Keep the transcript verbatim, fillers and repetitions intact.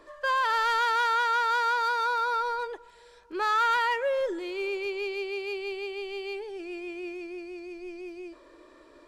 found my relief.